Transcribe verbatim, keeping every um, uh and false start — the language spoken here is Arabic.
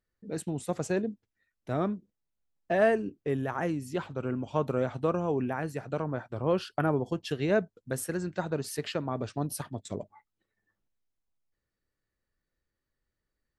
اسمه مصطفى سالم. تمام. قال اللي عايز يحضر المحاضرة يحضرها، واللي عايز يحضرها ما يحضرهاش. انا ما باخدش غياب، بس لازم تحضر السكشن مع باشمهندس احمد صلاح.